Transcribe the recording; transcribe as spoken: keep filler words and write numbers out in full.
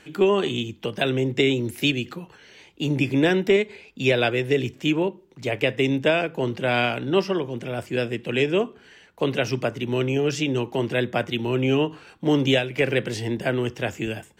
y totalmente incívico, indignante y a la vez delictivo, ya que atenta contra no solo contra la ciudad de Toledo, contra su patrimonio, sino contra el patrimonio mundial que representa nuestra ciudad.